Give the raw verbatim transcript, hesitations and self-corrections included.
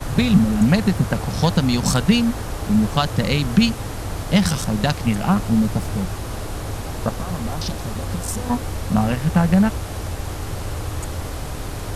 ביל מלמדת את הכוחות המיוחדים, במיוחד תאי B, איך החיידק נראה ומתפקד. בפעם הבאה שהחיידק יצא, מערכת ההגנה